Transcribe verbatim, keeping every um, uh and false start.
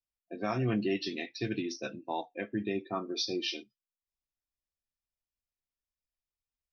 I value engaging activities that involve everyday conversation.